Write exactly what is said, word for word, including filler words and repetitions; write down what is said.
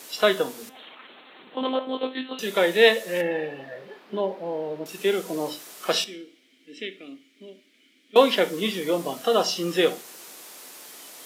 したいと思います。この松本美術集会で、えー、の用いているこの歌集、聖歌のよんひゃくにじゅうよんばん、ただ信ぜよ。